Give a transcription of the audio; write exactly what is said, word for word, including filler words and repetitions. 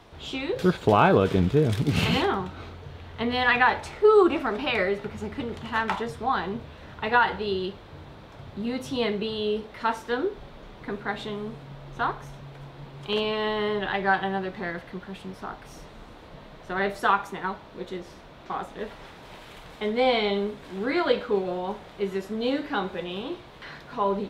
shoes. They're fly looking too. I know. And then I got two different pairs because I couldn't have just one. I got the U T M B custom compression socks. And I got another pair of compression socks. So I have socks now, which is positive. And then, really cool, is this new company called